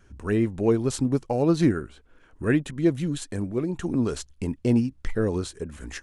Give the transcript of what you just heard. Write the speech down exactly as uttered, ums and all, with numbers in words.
Brave boy listened with all his ears, ready to be of use and willing to enlist in any perilous adventure.